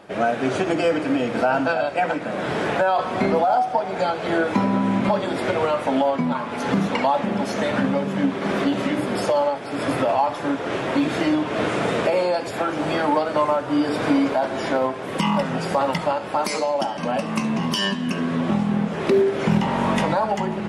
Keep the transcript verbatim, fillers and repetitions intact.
Well, they shouldn't have gave it to me because I'm everything. Now, the last plugin down here, plugin that's been around for a long time. It's, it's a lot of people's standard go-to E Q from Sonox. This is the Oxford E Q. A A X version here, running on our D S P at the show. Having this final, final it all out, right? So now what we can